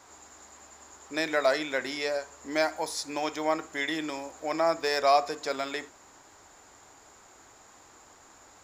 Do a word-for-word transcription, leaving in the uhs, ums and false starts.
ने लड़ाई लड़ी है। मैं उस नौजवान पीढ़ी नूं उन्हां दे राह ते चलण लई